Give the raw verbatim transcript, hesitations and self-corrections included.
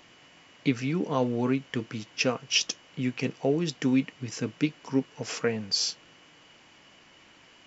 If you are worried to be judged, you can always do it with a big group of friends.